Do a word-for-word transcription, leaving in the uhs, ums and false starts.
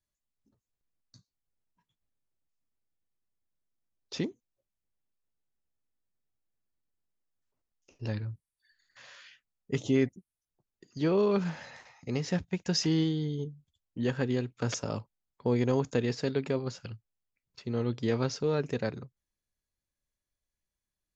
¿Sí? Claro. Es que yo en ese aspecto sí viajaría al pasado. Como que no me gustaría saber lo que va a pasar, sino lo que ya pasó, alterarlo.